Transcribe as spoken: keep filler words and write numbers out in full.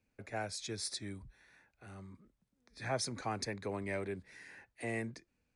podcast just to um, to have some content going out and and